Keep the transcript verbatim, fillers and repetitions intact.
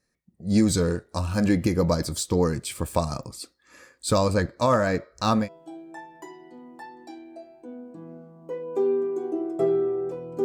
user one hundred gigabytes of storage for files. So I was like, all right, I'm